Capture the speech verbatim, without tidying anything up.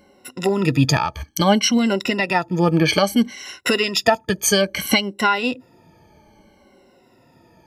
Wohngebiete ab. Neun Schulen und Kindergärten wurden geschlossen. Für den Stadtbezirk Fengtai